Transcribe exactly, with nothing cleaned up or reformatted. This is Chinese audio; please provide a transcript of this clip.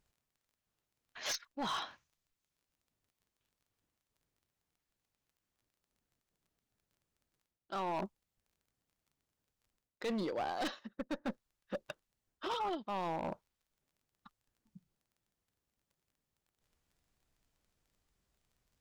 哇，哦，跟你玩，哦，